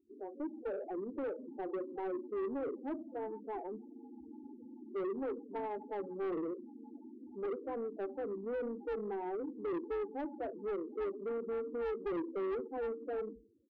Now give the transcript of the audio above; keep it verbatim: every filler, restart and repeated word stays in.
và rất dễ ấn tượng và được bày trí nội thất trang trọng. Với một ba phòng ngủ, mỗi căn có phần hiên trên mái để du khách tận hưởng việc đi đi tour buổi tối hay sông